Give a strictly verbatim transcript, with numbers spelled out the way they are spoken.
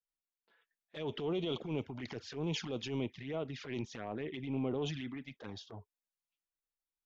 È autore di alcune pubblicazioni sulla geometria differenziale e di numerosi libri di testo.